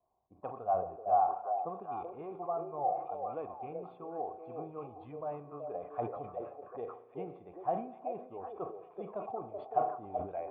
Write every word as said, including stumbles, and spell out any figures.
行ったことがあるんですが、その時英語版の、あのいわゆる原書を自分用にじゅうまんえんぶんぐらい買い込んで、で現地でキャリーケースをひとつ追加購入したっていうぐらい